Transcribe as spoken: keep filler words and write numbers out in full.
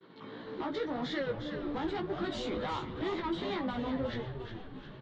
然后这种是完全不可取的，日常训练当中就是。